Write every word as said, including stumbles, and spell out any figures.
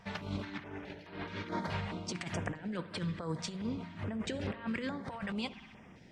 ជាការចាប់ផ្ដើមលោកជឹមពៅជីននឹងជួនតាមរឿងព័ត៌មាន